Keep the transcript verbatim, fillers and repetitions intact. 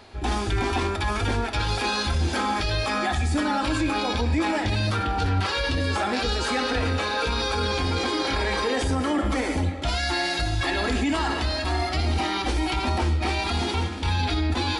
Y así suena la música inconfundible de sus amigos de siempre. Regreso Norte, el original.